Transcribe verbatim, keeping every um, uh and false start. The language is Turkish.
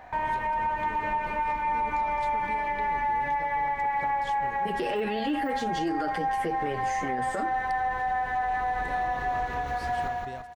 Peki evliliği kaçıncı yılda teklif etmeyi düşünüyorsun?